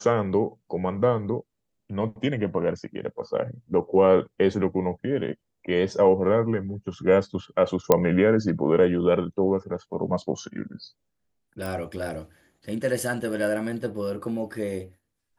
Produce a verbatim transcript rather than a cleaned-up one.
pasando, comandando, no tiene que pagar siquiera pasaje, lo cual es lo que uno quiere, que es ahorrarle muchos gastos a sus familiares y poder ayudar de todas las formas posibles. Claro, claro. Es interesante verdaderamente poder como que